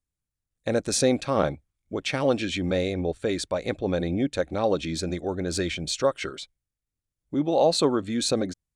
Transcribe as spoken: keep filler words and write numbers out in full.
And at the same time, what challenges you may and will face by implementing new technologies in the organization's structures. We will also review some examples